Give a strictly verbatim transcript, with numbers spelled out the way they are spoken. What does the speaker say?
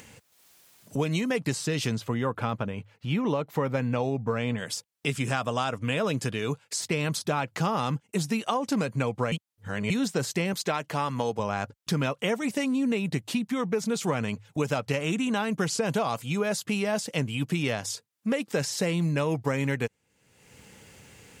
When you make decisions for your company, you look for the no-brainers. If you have a lot of mailing to do, Stamps dot com is the ultimate no-brainer. And use the Stamps dot com mobile app to mail everything you need to keep your business running with up to eighty-nine percent off U S P S and U P S. Make the same no-brainer decision.